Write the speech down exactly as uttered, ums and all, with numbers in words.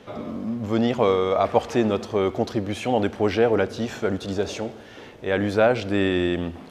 Venir euh, apporter notre contribution dans des projets relatifs à l'utilisation et à l'usage des,